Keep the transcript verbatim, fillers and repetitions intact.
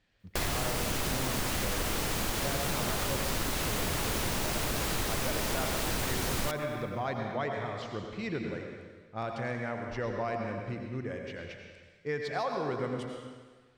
Invited to the Biden White House repeatedly uh, to hang out with Joe Biden and Pete Buttigieg. Its algorithms